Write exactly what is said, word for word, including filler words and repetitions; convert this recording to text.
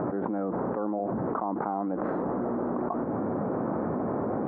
There's no thermal compound that's